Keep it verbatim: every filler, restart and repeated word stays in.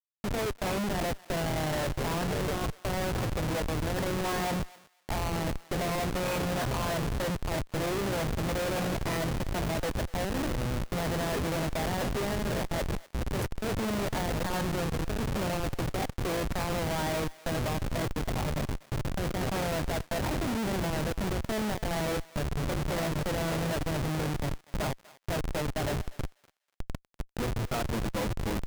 really saying that it's a laundry doctor, it can be a removing one, uh, developing on things like blue or intimidating and become rather pain. You never know what you're going to get out here. But it's really uh, challenging and personal to get to travel-wise for the golf course development. So definitely look up, but I think even more, the condition that I was interested in that was movement. So, that's way better. This is talking to golf course